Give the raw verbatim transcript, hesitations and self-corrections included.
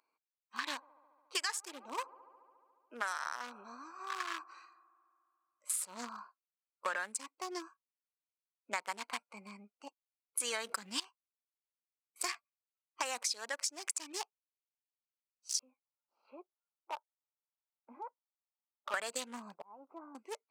あら、怪我してるの？まあもう。そう、転んじゃったの。泣かなかったなんて、強い子ね。さあ、早く消毒しなくちゃね。シュッ、シュッと。これでもう大丈夫。